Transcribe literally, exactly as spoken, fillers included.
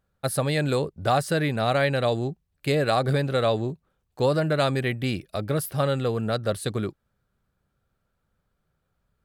ఆ సమయంలో దాసరి నారాయణరావు, కె.రాఘవేంద్రరావు, కోదండరామిరెడ్డి అగ్రస్థానంలో ఉన్న దర్శకులు.